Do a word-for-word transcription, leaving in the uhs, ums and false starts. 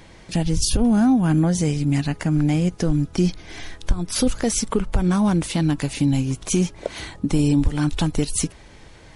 raharetsoa ho anao izay miaraka aminay eto amin'ity tantsoroka sy kolompanao amin'ny fianakaviana ity dia mbola antotra anteritsika